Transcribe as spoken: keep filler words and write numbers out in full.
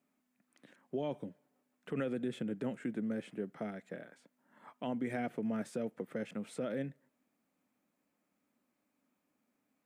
Welcome to another edition of Don't Shoot the Messenger podcast. On behalf of myself, Professional Sutton,